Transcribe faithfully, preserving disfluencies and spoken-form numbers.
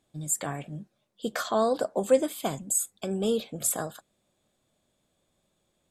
in his garden, he called over the fence and made himself